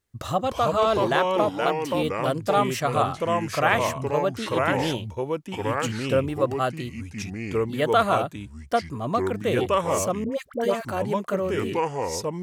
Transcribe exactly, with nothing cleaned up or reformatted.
भवतः ल्याप्टाप् मध्ये तन्त्रांशः क्र्याश् भवति इति मे विचित्रमिव भाति, यतः तत् मम कृते सम्यक्तया कार्यं करोति।